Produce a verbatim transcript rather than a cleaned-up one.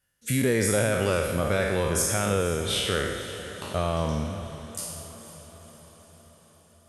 Few days that I have left, my backlog is kind of straight. Um,